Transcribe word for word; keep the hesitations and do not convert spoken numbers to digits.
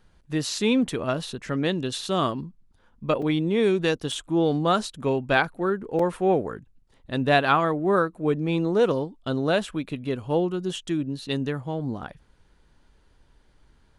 This seemed to us a tremendous sum, but we knew that the school must go backward or forward, and that our work would mean little unless we could get hold of the students in their home life.